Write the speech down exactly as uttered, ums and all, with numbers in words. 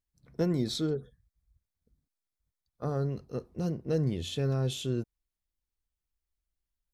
那你是，嗯呃，那那你现在是